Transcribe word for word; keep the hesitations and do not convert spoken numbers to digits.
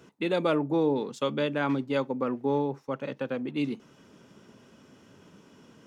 ɗiɗaɓal goo so ɓeydama jeegobal goo fota e tataɓe ɗiɗi.